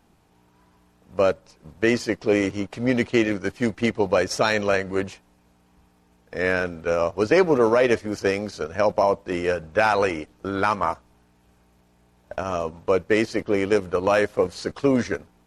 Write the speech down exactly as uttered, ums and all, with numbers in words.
but basically he communicated with a few people by sign language and uh, was able to write a few things and help out the uh, Dalai Lama, uh, but basically lived a life of seclusion